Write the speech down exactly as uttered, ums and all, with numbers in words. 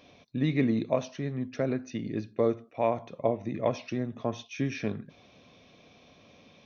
Legally, Austrian neutrality is both part of the Austrian constitution